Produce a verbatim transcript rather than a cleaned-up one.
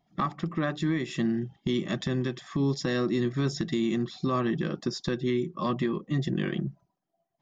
After graduation, he attended Full Sail University in Florida to study audio engineering.